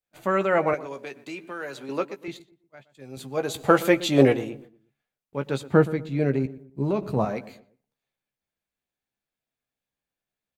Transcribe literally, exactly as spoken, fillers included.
Further, I want to go a bit deeper as we look at these two questions. What is perfect unity? What does perfect unity look like?